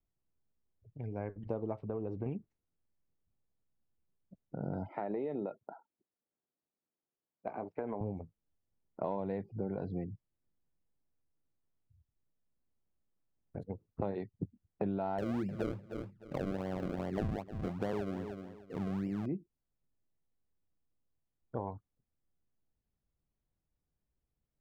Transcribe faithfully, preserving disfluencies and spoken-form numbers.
اللاعب ده بيلعب في الدوري الاسباني. آه، حاليا لا. لا انا بتكلم عموما. اه لعب في الدوري الاسباني. طيب اللعيب ده آه، لعب في الدوري الانجليزي. اه.